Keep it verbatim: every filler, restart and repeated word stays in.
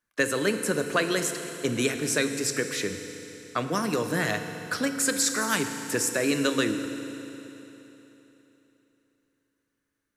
There's a link to the playlist in the episode description. And while you're there, click subscribe to stay in the loop.